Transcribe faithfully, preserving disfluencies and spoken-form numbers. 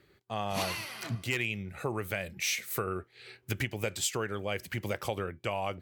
uh, getting her revenge for the people that destroyed her life, the people that called her a dog,